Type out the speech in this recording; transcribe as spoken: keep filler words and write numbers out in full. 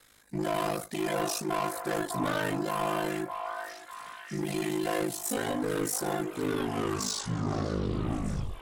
Nach dir schmachtet mein Leib, wie lechzen es und Dürres.